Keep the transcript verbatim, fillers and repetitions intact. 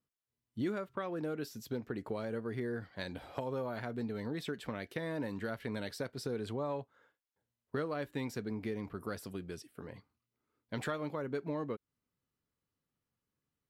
You have probably noticed it's been pretty quiet over here, and although I have been doing research when I can and drafting the next episode as well, real life things have been getting progressively busy for me. I'm traveling quite a bit more, but